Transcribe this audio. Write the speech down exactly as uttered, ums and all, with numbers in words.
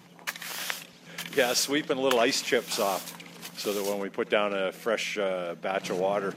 Yeah, sweeping little ice chips off so that when we put down a fresh uh, batch of water,